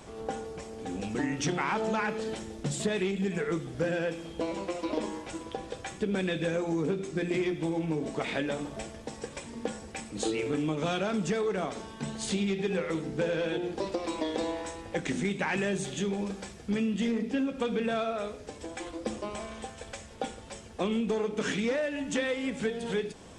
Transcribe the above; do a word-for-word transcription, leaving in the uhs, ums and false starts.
يوم الجمعة طلعت ساري للعباد تمنى داو هبلي بوم وكحلة نصيب المغارة مجاورة سيد العباد كفيت على سجون من جهة القبلة انظرت خيال جاي فتفت